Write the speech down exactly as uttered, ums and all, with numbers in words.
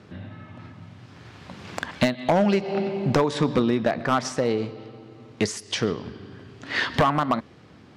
And only those who believe that God say is true.